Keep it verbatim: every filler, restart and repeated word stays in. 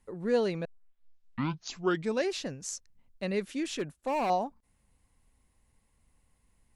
really mis- it's regulations. And if you should fall,